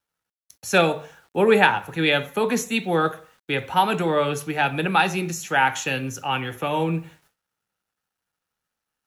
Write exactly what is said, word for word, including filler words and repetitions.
So what do we have? Okay, we have focused deep work, we have Pomodoros, we have minimizing distractions on your phone,